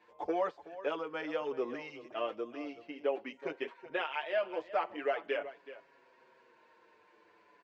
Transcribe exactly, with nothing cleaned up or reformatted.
Of course, L M A O, the league, uh, the league, he don't be cooking. Now, I am going to stop you right there.